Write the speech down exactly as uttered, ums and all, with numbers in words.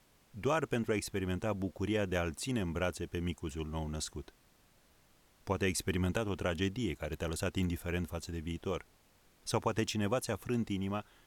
doar pentru a experimenta bucuria de a-l ține în brațe pe micuțul nou născut. Poate ai experimentat o tragedie care te-a lăsat indiferent față de viitor. Sau poate cineva ți-a frânt inima